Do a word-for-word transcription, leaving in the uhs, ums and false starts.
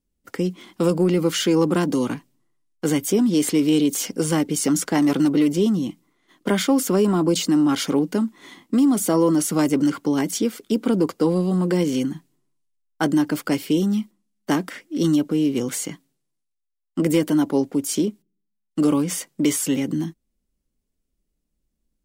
выгуливавшей лабрадора. Затем, если верить записям с камер наблюдения, прошел своим обычным маршрутом мимо салона свадебных платьев и продуктового магазина. Однако в кофейне так и не появился. Где-то на полпути Гройс бесследно